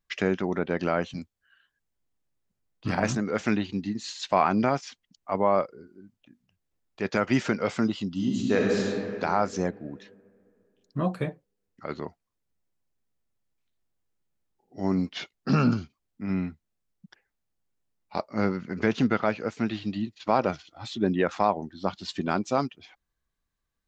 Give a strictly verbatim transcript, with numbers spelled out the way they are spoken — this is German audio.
Angestellte oder dergleichen. Die mhm. heißen im öffentlichen Dienst zwar anders, aber der Tarif für den öffentlichen Dienst, der ist da sehr gut. Okay. Also. Und in welchem Bereich öffentlichen Dienst war das? Hast du denn die Erfahrung? Du sagtest Finanzamt.